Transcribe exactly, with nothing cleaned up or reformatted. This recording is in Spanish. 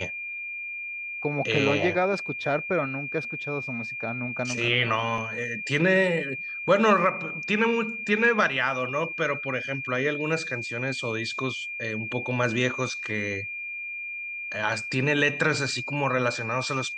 Como que eh, lo he llegado a escuchar, pero nunca he escuchado su música, nunca, nunca. Sí, no, eh, tiene, bueno, rap, tiene, tiene variado, ¿no? Pero, por ejemplo, hay algunas canciones o discos eh, un poco más viejos que eh, tiene letras así como relacionados a los